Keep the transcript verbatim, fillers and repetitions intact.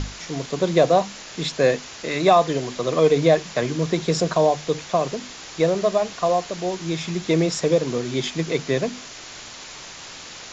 yumurtadır ya da işte e, yağlı yumurtadır. Öyle yer, yani yumurtayı kesin kahvaltıda tutardım. Yanında ben kahvaltıda bol yeşillik yemeyi severim, böyle yeşillik eklerim.